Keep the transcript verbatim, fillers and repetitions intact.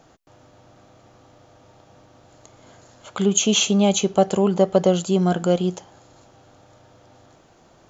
включи щенячий патруль да подожди маргарит